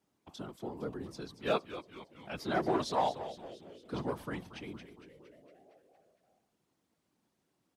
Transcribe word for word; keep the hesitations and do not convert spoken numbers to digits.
in a Fort Liberty and says, yep, that's an airborne assault, because we're afraid to change it.